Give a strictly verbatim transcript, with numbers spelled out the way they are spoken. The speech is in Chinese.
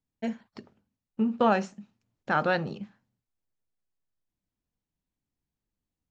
哎，对，嗯，不好意思，打断你。